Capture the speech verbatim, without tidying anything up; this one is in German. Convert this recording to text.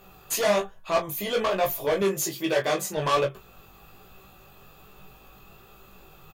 Tja, haben viele meiner Freundinnen sich wieder ganz normale